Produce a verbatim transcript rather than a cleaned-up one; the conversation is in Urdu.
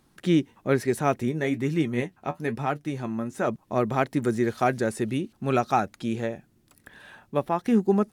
کی اور اس کے ساتھ ہی نئی دہلی میں اپنے بھارتی ہم منصب اور بھارتی وزیر خارجہ سے بھی ملاقات کی ہے۔ وفاقی حکومت